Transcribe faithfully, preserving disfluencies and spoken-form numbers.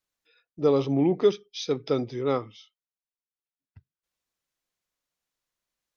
de les Moluques septentrionals.